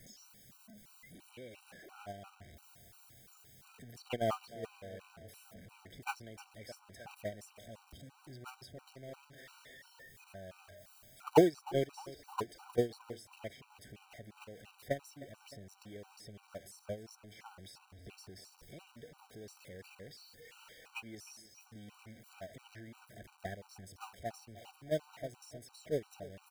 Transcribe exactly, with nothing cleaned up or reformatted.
Yeah. Uh, it's been out to twenty nineteen Fantasy is what it's working on. Uh, I always noticed that there's a connection between heavy metal and fantasy, ever since Dio singing about spells and charms on basis and Oculus characters. Previously, uh, imagery at battles and podcasting never has a sense of storytelling